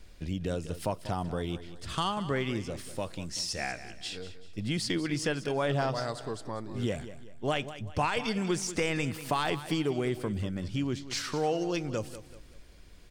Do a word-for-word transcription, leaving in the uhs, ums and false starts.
He does the fuck Tom Brady. Tom Brady is a fucking savage. Yeah. Did you see what he said at the White House? White House correspondent. Yeah. yeah. Like, Biden was standing five feet away from him, and he was trolling the